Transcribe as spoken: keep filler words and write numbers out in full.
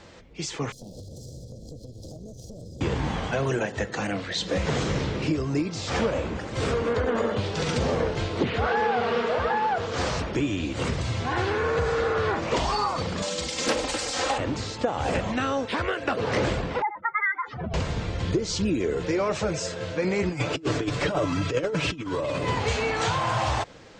He's for I would like that kind of respect. He'll need strength, speed, and style. And now, hammer them! This year, the orphans, they need me. He'll become their hero.